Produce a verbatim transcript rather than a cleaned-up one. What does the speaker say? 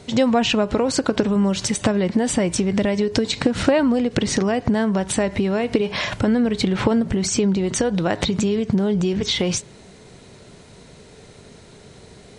Ждем ваши вопросы, которые вы можете оставлять на сайте видеорадио точка эф эм или присылать нам в WhatsApp и Viber по номеру телефона плюс семь девятьсот два три девять ноль девять шесть.